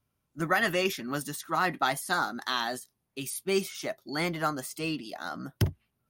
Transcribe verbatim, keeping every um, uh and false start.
The renovation was described by some as "a spaceship landed on the stadium".